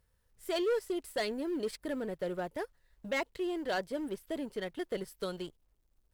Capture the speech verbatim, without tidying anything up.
Seleucid సైన్యం నిష్క్రమణ తరువాత, బాక్ట్రియన్ రాజ్యం విస్తరించినట్లు తెలుస్తోంది.